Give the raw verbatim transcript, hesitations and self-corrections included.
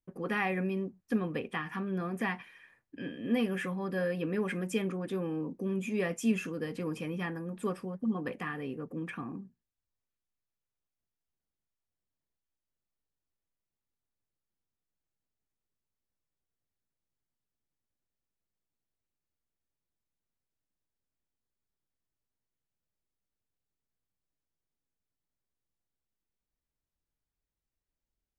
古代人民这么伟大，他们能在嗯那个时候的也没有什么建筑这种工具啊、技术的这种前提下，能做出这么伟大的一个工程。